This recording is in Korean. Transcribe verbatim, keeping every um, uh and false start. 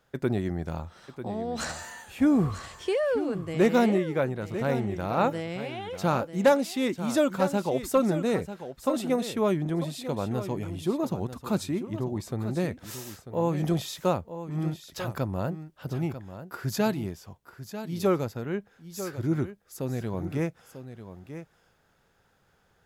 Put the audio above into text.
했던 얘기입니다. 했던 얘기입니다. 휴. 휴. 네. 내가 한 얘기가 아니라서 다행입니다. 네. 자, 네. 이 당시에 자, 이 절 가사가 없었는데 성시경 씨와 윤종신 씨가 만나서 야, 이 절 가사 어떡하지? 이러고 있었는데 어, 윤종신 씨가 음, 잠깐만 하더니 그 자리에서 이 절 가사를 스르륵 써내려간 게